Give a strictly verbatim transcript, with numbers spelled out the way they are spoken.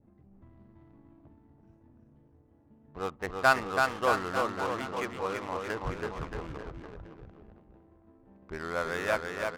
protestando solo en un boliche podemos ser filosofía, pero la realidad